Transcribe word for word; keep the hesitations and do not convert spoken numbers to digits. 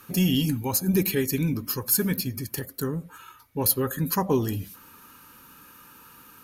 D was indicating the proximity detector was working properly.